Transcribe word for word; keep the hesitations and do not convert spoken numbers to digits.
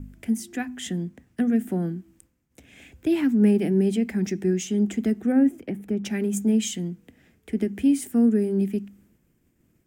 construction, and reform. They have made a major contribution to the growth of the Chinese nation, to the peaceful reunification